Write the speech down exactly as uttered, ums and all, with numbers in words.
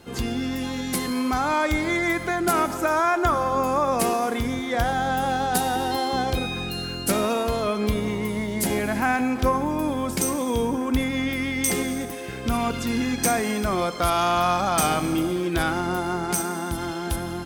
Kay no tamina